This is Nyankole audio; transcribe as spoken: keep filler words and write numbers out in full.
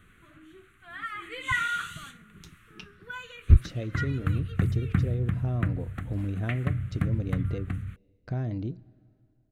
Ekihaayi ky'enyonyi ekirikukirayo obuhango omu ihanga kiri omuri Entebbe kandi